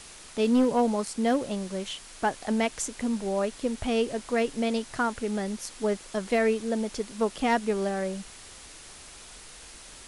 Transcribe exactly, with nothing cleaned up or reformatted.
They knew almost no English, but a Mexican boy can pay a great many compliments with a very limited vocabulary.